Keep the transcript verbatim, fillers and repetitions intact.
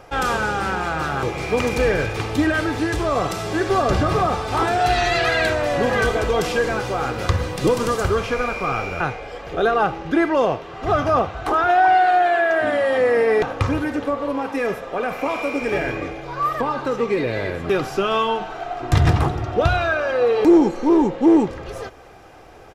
Vamos ver. Guilherme driblou. Driblou, jogou. Aê! Novo jogador chega na quadra. Novo jogador chega na quadra. Ah, olha lá. Driblou. Jogou. Aê! Drible de corpo do Matheus. Olha a falta do Guilherme. Falta do Guilherme. Atenção. Ué! Uh, uh, uh.